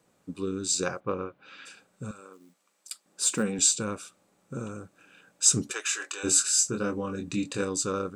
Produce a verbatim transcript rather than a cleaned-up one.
Blues, Zappa, um, strange stuff. Uh, some picture discs that I wanted details of,